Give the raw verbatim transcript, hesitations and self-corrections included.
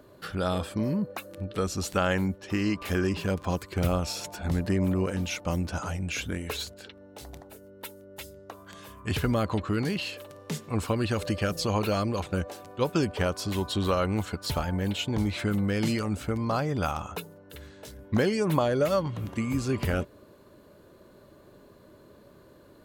Schlafen. Das ist dein täglicher Podcast, mit dem du entspannter einschläfst. Ich bin Marco König und freue mich auf die Kerze heute Abend, auf eine Doppelkerze sozusagen für zwei Menschen, nämlich für Melli und für Maila. Melli und Maila, diese Kerze